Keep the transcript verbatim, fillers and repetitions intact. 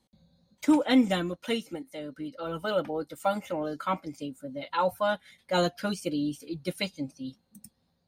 Two enzyme replacement therapies are available to functionally compensate for the alpha-galactosidase deficiency.